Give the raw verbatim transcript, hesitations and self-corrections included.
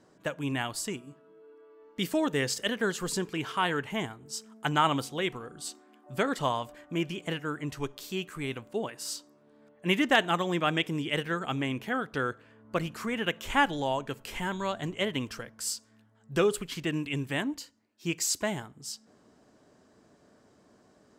that we now see. Before this, editors were simply hired hands, anonymous laborers. Vertov made the editor into a key creative voice. And he did that not only by making the editor a main character, but he created a catalog of camera and editing tricks. Those which he didn't invent, he expands.